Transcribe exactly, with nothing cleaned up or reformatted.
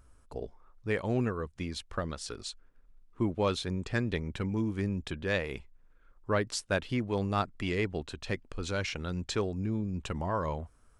the owner of these premises, who was intending to move in today, writes that he will not be able to take possession until noon tomorrow,